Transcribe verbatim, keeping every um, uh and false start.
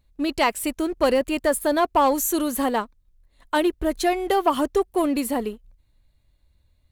मी टॅक्सीतून परत येत असताना पाऊस सुरू झाला आणि प्रचंड वाहतूक कोंडी झाली.